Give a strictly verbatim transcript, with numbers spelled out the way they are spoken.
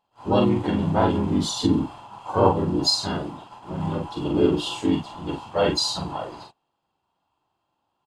One can imagine these two, covered with sand, running up to the little street in the bright sunlight.